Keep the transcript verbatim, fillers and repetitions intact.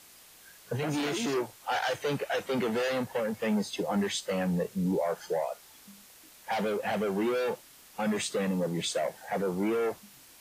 I think the issue, I, I think, I think a very important thing is to understand that you are flawed. Have a have a real understanding of yourself. Have a real